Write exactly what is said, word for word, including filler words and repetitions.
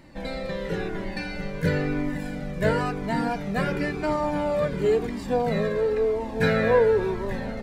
Knock, knock, knocking on heaven's door.